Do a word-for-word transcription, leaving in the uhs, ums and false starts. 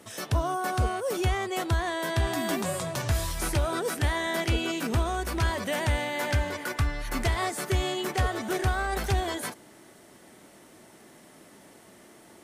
Oh, yana emas, so'zlaring o'tmadi, dastingdan biror qiz